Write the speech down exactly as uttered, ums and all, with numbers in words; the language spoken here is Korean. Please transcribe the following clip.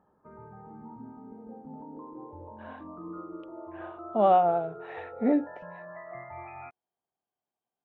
와. 그